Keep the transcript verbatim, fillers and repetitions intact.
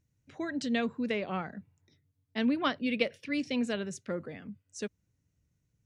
important to know who they are. And we want you to get three things out of this program. So